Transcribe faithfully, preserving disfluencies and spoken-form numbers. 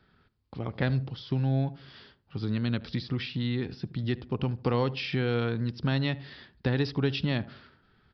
k velkému posunu. Rozhodně mi nepřísluší se pídit potom proč. Nicméně tehdy skutečně